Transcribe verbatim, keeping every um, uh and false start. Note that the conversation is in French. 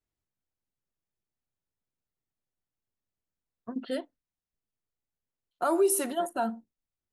Ok. Ah oui, c'est bien ça.